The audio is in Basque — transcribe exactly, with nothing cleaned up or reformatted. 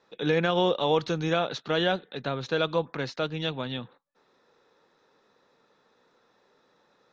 Lehenago agortzen dira sprayak eta bestelako prestakinak baino.